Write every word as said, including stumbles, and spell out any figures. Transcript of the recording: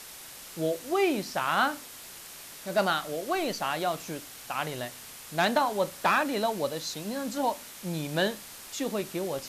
我为啥要干嘛？我为啥要去打理嘞？难道我打理了我的形象之后，你们就会给我钱